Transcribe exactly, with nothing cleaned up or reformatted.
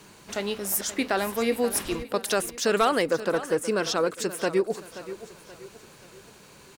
z szpitalem wojewódzkim. Podczas przerwanej we wtorek sesji marszałek przedstawił uchwałę.